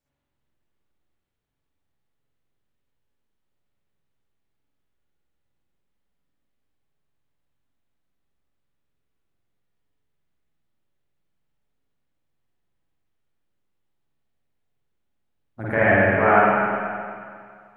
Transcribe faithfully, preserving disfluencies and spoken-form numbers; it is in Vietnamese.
Ok, và